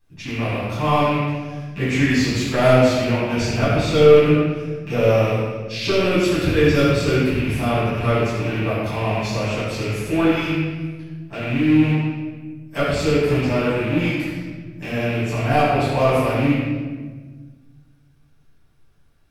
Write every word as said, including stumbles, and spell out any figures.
gmail dot com. Make sure you subscribe so you don't miss an episode. The show notes for today's episode can be found at the privates community dot com slash episode forty. A new episode comes out every week, and it's on Apple, Spotify,